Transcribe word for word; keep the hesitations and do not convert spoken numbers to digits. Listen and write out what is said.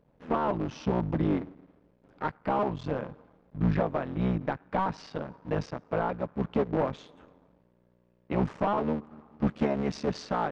falo sobre a causa do javali, da caça dessa praga, porque gosto. Eu falo porque é necessário.